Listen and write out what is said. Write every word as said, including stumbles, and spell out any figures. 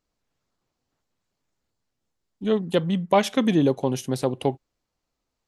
Yok ya, bir başka biriyle konuştu mesela bu Tok